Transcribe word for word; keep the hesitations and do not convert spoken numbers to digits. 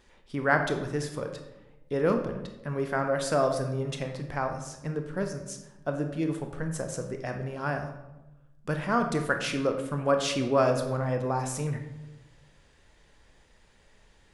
He rapped it with his foot. It opened, and we found ourselves in the enchanted palace, in the presence of the beautiful princess of the Ebony Isle. But how different she looked from what she was when I had last seen her.